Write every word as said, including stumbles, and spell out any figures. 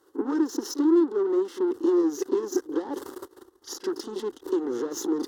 What a sustaining donation is, is that strategic investment